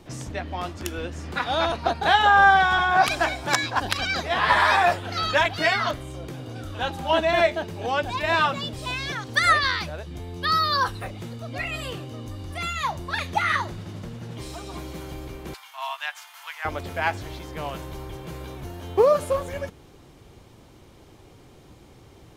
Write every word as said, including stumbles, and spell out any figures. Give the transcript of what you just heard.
Step onto this. Yeah! That counts! That's one egg. One's down. Five, four, three, two, one, go! Oh, that's, look how much faster she's going. Oh, someone's gonna